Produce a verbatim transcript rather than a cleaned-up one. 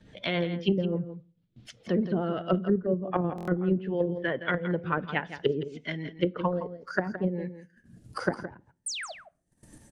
And, you know, there's a, a group of our, our mutuals that are in the podcast space, and they call it Kraken Crap.